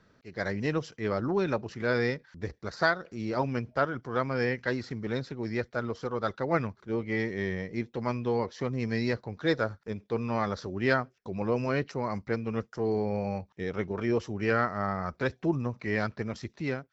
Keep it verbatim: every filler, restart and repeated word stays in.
que Carabineros evalúe la posibilidad de desplazar y aumentar el programa de Calles Sin Violencia que hoy día está en los cerros de Talcahuano. Creo que eh, ir tomando acciones y medidas concretas en torno a la seguridad, como lo hemos hecho, ampliando nuestro eh, recorrido de seguridad a tres turnos que antes no existía,